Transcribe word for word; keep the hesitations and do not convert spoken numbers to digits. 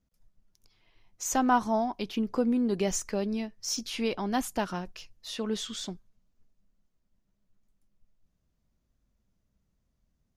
Samaran est une commune de Gascogne située en Astarac, sur le Sousson.